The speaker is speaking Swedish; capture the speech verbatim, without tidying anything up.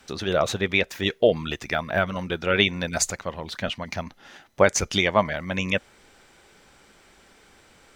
och så vidare. Alltså det vet vi om lite grann. Även om det drar in i nästa kvartal så kanske man kan på ett sätt leva med. Men inget